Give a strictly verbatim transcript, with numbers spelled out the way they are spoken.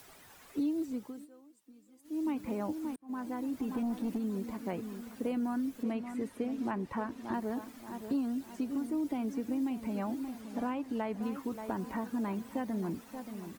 इं जिगुजौ स्निजिस्नि मायथाइयाव समाजारि दैदेनगिरिनि थाखाय रेमन मैगसेसे बान्था आरो इं जिगुजौ दाइनजिब्रै मायथाइयाव राइट लाइभलिहुड बान्था होनाय जादोंमोन।